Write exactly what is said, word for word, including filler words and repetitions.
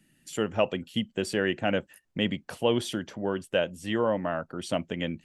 sort of helping keep this area kind of maybe closer towards that zero mark or something. And